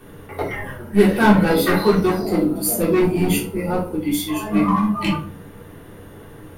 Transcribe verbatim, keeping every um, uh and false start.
yatangaje ko Dr Dusabe yishwe hakoreshejwe